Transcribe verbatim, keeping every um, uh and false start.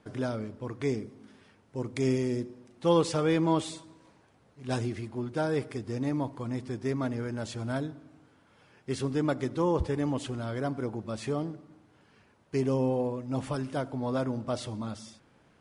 clave. ¿Por qué? Porque todos sabemos las dificultades que tenemos con este tema a nivel nacional. Es un tema que todos tenemos una gran preocupación, pero nos falta como dar un paso más.